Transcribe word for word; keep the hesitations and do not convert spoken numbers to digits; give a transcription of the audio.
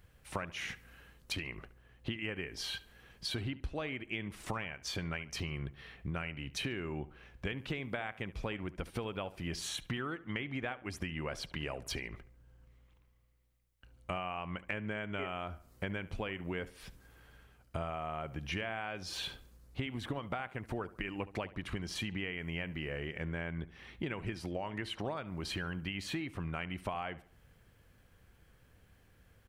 French team. He it is. So he played in France in nineteen ninety-two, then came back and played with the Philadelphia Spirit. Maybe that was the U S B L team. Um, and then uh, and then played with uh, the Jazz. He was going back and forth, it looked like, between the C B A and the N B A. And then, you know, his longest run was here in D C from ninety-five